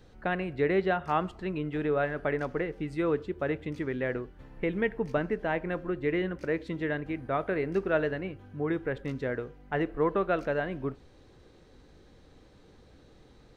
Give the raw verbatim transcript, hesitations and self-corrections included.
కానీ Jadeja hamstring injury బారిన పడినప్పుడే physio వచ్చి పరీక్షించి వెళ్ళాడు. హెల్మెట్కు బంతి తాకినప్పుడు జడేజాను పరీక్షించడానికి డాక్టర్ ఎందుకు రాలేదని మోడీ ప్రశ్నించాడు. అది ప్రోటోకాల్ కదా అని గుర్తు